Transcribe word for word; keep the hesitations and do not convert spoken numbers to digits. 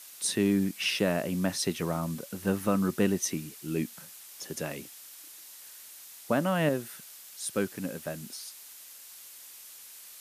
to share a message around the vulnerability loop today. When I have spoken at events,